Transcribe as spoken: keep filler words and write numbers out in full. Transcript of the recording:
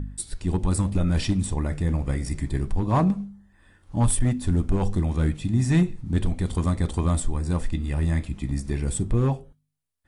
qui représente la machine sur laquelle on va exécuter le programme. Ensuite, le port que l'on va utiliser, mettons quatre-vingts quatre-vingts sous réserve qu'il n'y ait rien qui utilise déjà ce port.